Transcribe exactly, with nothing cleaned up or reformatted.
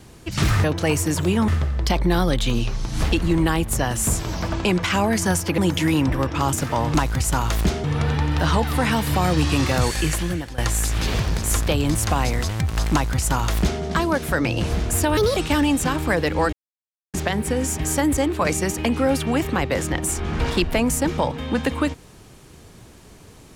Go places we don't. Technology, it unites us, empowers us to only dreamed were possible. Microsoft. The hope for how far we can go is limitless. Stay inspired. Microsoft. I work for me, so I need accounting software that organizes expenses, sends invoices, and grows with my business. Keep things simple with the quick